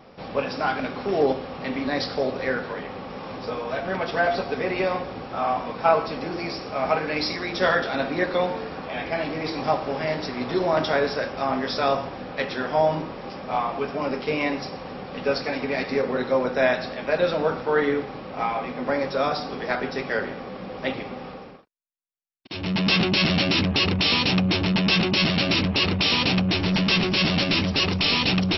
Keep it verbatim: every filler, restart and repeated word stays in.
but it's not going to cool and be nice cold air for you. So that pretty much wraps up the video uh, of how to do these uh, one hundred A C recharge on a vehicle, and I kind of give you some helpful hints if you do want to try this at, um, yourself at your home uh, with one of the cans. It does kind of give you an idea of where to go with that. If that doesn't work for you, uh, you can bring it to us. We'll be happy to take care of you. Thank you.